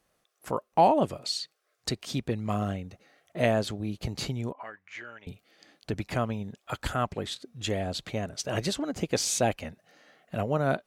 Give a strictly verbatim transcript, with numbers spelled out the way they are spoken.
for all of us to keep in mind as we continue our journey to becoming accomplished jazz pianists. And I just want to take a second and I want to